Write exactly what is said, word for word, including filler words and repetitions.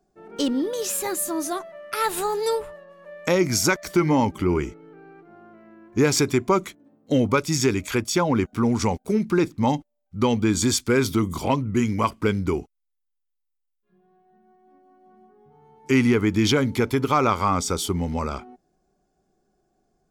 et mille cinq cents ans avant nous. Exactement, Chloé. Et à cette époque, on baptisait les chrétiens en les plongeant complètement dans des espèces de grandes baignoires pleines d'eau. Et il y avait déjà une cathédrale à Reims à ce moment-là.